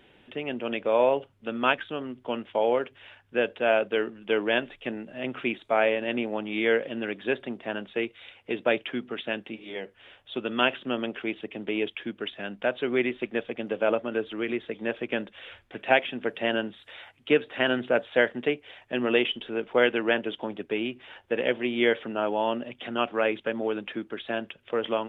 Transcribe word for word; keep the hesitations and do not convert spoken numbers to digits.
In Donegal, the maximum going forward that uh, their their rent can increase by in any one year in their existing tenancy is by two percent a year. So the maximum increase it can be is two percent. That's a really significant development. It's a really significant protection for tenants. It gives tenants that certainty in relation to the, where the rent is going to be, that every year from now on it cannot rise by more than two percent for as long